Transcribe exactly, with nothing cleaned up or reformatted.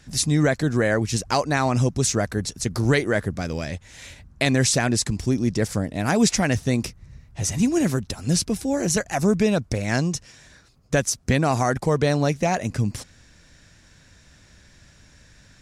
this new record, Rare, which is out now on Hopeless Records. It's a great record, by the way. And their sound is completely different. And I was trying to think, has anyone ever done this before? Has there ever been a band that's been a hardcore band like that and completely...